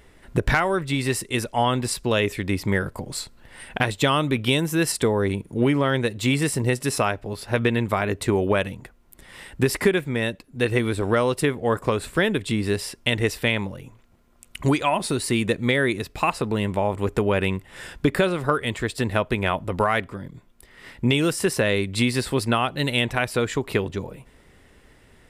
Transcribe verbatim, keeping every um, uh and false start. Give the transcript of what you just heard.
The power of Jesus is on display through these miracles. As John begins this story, we learn that Jesus and his disciples have been invited to a wedding. This could have meant that he was a relative or a close friend of Jesus and his family. We also see that Mary is possibly involved with the wedding because of her interest in helping out the bridegroom. Needless to say, Jesus was not an antisocial killjoy.